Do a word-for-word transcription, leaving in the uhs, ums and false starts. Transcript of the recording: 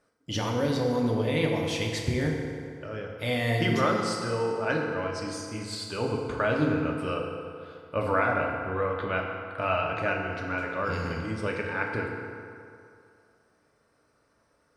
genres along the way, a lot of Shakespeare. Oh yeah, and he runs still. I didn't realize he's he's still the president of the of RADA, the Royal uh, Academy of Dramatic Art. Mm-hmm. Like he's like an active